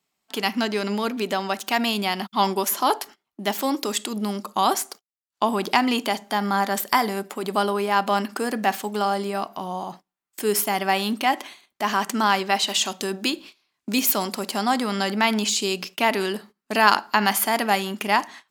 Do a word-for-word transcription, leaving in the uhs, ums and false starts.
akinek nagyon morbidan vagy keményen hangozhat, de fontos tudnunk azt, ahogy említettem már az előbb, hogy valójában körbefoglalja a főszerveinket, tehát máj, vese, stb. Viszont, hogyha nagyon nagy mennyiség kerül rá eme szerveinkre,